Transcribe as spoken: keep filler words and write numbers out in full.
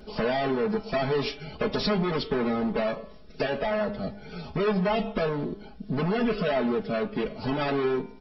ख्याल व ख्वाहिश और तसव्वुर इस प्रोग्राम का तय पाया था, वो इस बात पर बुनियादी ख्याल ये था कि हमारे